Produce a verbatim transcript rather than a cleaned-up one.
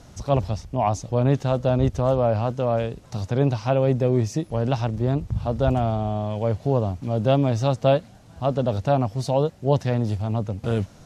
qalabkaas noocaas waanayta haddaanayta waa hadda waa takhtarinta xal way daaweysay way la xarbiyeen haddana way ku wadaan maadaama ay saas tahay hadda dhaqtaana ku socda wadka ay jifaan hadda